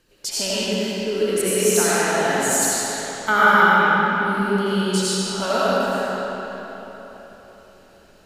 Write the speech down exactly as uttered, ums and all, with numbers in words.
Tane, who is a stylist. Um, you need hook,